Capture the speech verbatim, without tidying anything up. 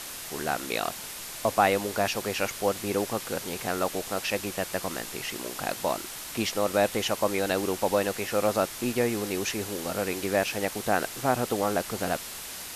hullám miatt. A pályamunkások és a sportbírók a környéken lakóknak segítettek a mentési munkákban. Kis Norbert és a Kamion Európa bajnoki sorozat így a júniusi hungaroringi versenyek után várhatóan legközelebb